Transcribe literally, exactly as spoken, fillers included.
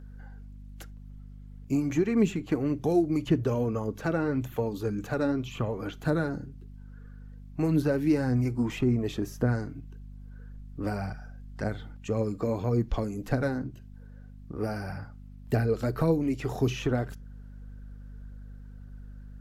اینجوری میشه که اون قومی که داناترند، فاضلترند، شاعرترند، منزوی هن، یه گوشه‌ای نشستند و در جایگاه های پایین ترند و دلغکانی که خوشرقت